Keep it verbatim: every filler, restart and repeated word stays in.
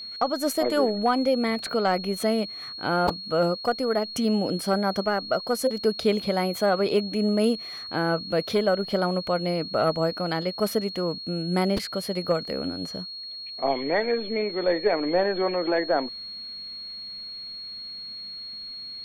अब जस्तै त्यो वान डे म्याचको लागि चाहिँ कतिवटा टिम हुन्छन् अथवा कसरी त्यो खेल खेलाइन्छ? अब एक दिनमै खेलहरू खेलाउनु पर्ने भएको हुनाले कसरी त्यो म्यानेज कसरी गर्दै हुनुहुन्छ? म्यानेजमेन्टको लागि चाहिँ हाम्रो म्यानेज गर्नुको लागि त हाम्रो